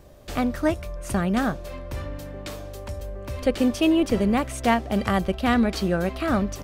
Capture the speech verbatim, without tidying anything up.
and click Sign Up. To continue to the next step and add the camera to your account,